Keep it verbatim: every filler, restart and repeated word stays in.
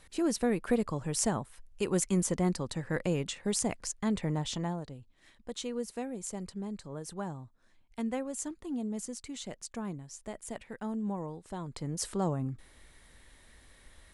She was very critical herself. It was incidental to her age, her sex, and her nationality. But she was very sentimental as well, and there was something in Missus Touchette's dryness that set her own moral fountains flowing.